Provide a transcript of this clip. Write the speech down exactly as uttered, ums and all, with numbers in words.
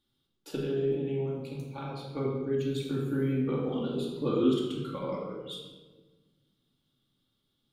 Today, anyone can pass boat bridges for free, but one is closed to cars.